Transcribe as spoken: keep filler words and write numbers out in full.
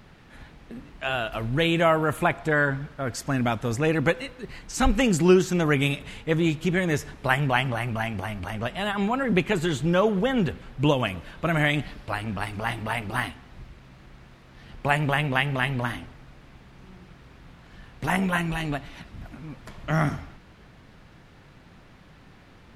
Uh, a radar reflector. I'll explain about those later. But it, something's loose in the rigging. If you keep hearing this blang, blang, blang, blang, blang, blang, blang. And I'm wondering because there's no wind blowing, but I'm hearing blang, blang, blang, blang, blang. Blang, blang, blang, blang, blang. Blang, blang, blang, blang. Uh.